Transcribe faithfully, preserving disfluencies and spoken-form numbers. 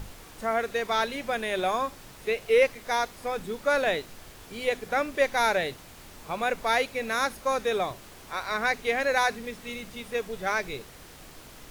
छहरदेवाली बनेलहुँ से एक कातसँ झुकल अछि। ई एकदम बेकार अछि। हमर पाइके नाश कऽ देलहुँ आ अहाँ केहन राजमिस्त्री छी से बुझा गेल।